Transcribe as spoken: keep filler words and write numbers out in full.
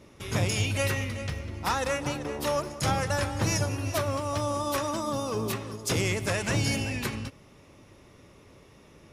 കൈകൾ അരണിക്കോൾ കടന്നിരുന്നു ചേതനയിൽ